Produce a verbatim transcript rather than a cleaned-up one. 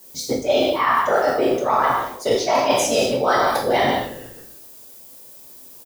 It's the day after a big drawing. So check and see if you want to win.